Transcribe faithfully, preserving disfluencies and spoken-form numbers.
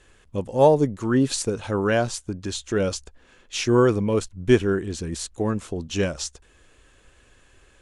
Of all the griefs that harass the distressed, sure the most bitter is a scornful jest.